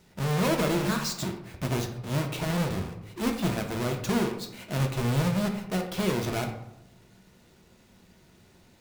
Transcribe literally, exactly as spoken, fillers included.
And nobody has to, because you can do it if you have the right tools and a community that cares about